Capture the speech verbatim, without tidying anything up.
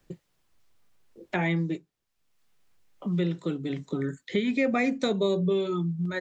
Time भी बिल्कुल बिल्कुल ठीक है भाई। तब अब मैं